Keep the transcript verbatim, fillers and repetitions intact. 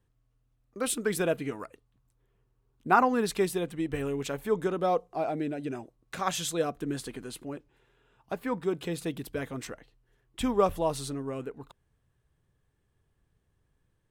there's some things that have to go right. Not only in this case, they have to beat Baylor, which I feel good about. I, I mean, you know, cautiously optimistic at this point. I feel good K-State gets back on track. Two rough losses in a row that were